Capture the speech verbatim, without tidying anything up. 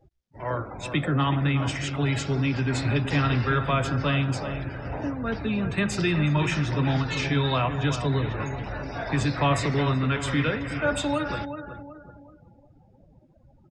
Our speaker nominee, Mister Scalise, will need to do some head counting, verify some things, and let the intensity and the emotions of the moment chill out just a little bit. Is it possible in the next few days? Absolutely.